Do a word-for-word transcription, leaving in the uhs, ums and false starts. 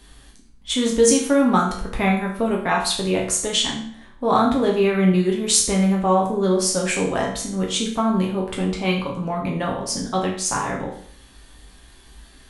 She was busy for a month preparing her photographs for the exhibition, while Aunt Olivia renewed her spinning of all the little social webs in which she fondly hoped to entangle the Morgan Knowles and other desirable